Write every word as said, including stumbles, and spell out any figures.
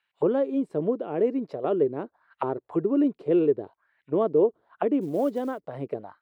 ᱦᱚᱞᱟ ᱤᱧ ᱥᱟᱹᱢᱩᱫ ᱟᱲᱮ ᱨᱤᱧ ᱪᱟᱞᱟᱣ ᱞᱮᱱᱟ ᱟᱨ ᱯᱷᱩᱴᱵᱚᱞᱤᱧ ᱠᱷᱮᱞ ᱞᱮᱫᱟ᱾ ᱱᱚᱣᱟ ᱫᱚ ᱟᱹᱰᱤ ᱢᱚᱡᱟᱱᱟᱜ ᱛᱟᱦᱮᱸ ᱠᱟᱱᱟ᱾